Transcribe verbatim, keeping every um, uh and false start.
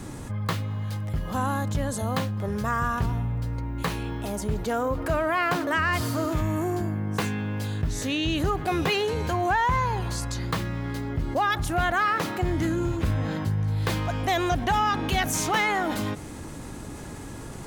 They watch us open-mouthed as we joke around like fools. See who can be the worst. Watch what I can do. But then the door gets slammed